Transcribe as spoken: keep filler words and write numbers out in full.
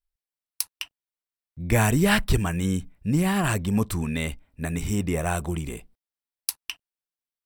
Ngari ya Kĩmani nĩ ya rangi mũtune na nĩ hĩndĩ aragũrire.